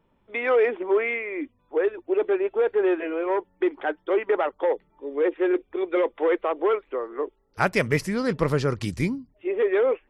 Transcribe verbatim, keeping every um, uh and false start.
Mío es muy... Fue una película que desde luego me encantó y me marcó, como es el Club de los Poetas Muertos, ¿no? Ah, ¿te han vestido del profesor Keating? Sí, señor.